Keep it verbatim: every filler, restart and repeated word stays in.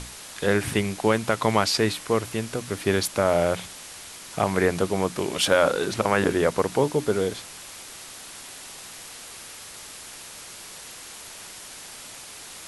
El cincuenta coma seis por ciento prefiere estar hambriento como tú. O sea, es la mayoría por poco, pero es...